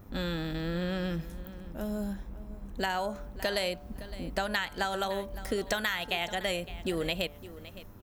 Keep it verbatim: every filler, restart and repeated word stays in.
อืมเออแล้วก็เลยเจ้านายเราเราคือเจ้านายแกก็เลยอยู่ในเหตุ